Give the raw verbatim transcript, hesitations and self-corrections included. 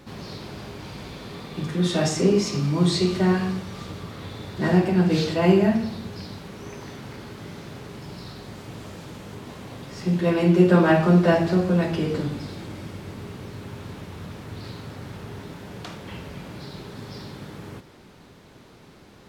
Incluso así, sin música, nada que nos distraiga. Simplemente tomar contacto con la quietud.